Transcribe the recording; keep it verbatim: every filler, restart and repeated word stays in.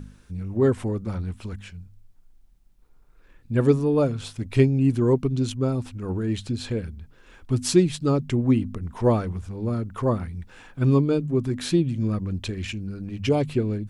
You know, wherefore thine affliction? Nevertheless, the king neither opened his mouth nor raised his head, but ceased not to weep and cry with a loud crying, and lament with exceeding lamentation, and ejaculate,